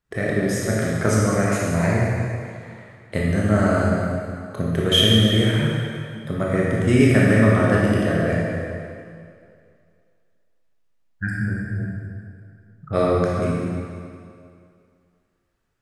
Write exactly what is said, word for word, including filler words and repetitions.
تقري بس انا كان كذا مرة يحصل معايا ان انا كنت بشم الريحة. لما كانت بتيجي كان دايما بعدها بيجي تعبان. اه، تخيل.